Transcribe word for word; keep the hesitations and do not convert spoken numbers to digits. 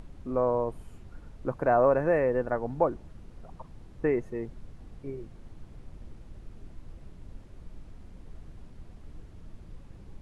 los, los creadores de, de Dragon Ball. Sí, sí. Y